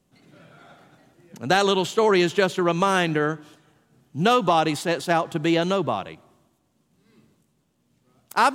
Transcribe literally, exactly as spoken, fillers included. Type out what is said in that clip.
And that little story is just a reminder, nobody sets out to be a nobody. I've